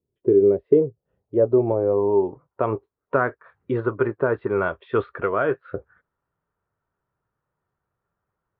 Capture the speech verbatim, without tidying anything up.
четыре на семь. Я думаю, там так изобретательно все скрывается.